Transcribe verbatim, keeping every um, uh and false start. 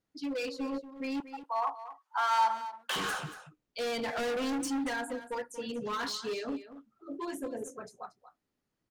Situation with three people um, in early two thousand fourteen, WashU. Who is the one who switched WashU?